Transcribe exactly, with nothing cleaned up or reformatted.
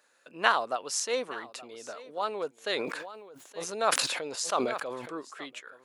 Now that was savory to me that one would think was enough to turn the stomach of a brute creature.